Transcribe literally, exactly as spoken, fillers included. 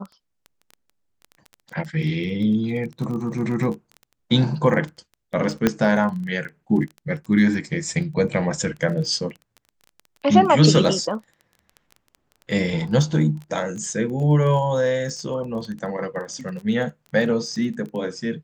A ver. Tururururu. Incorrecto. La respuesta era Mercurio. Mercurio es el que se encuentra más cercano al Sol. Es el más Incluso las... chiquitito. eh, no estoy tan seguro de eso, no soy tan bueno con astronomía, pero sí te puedo decir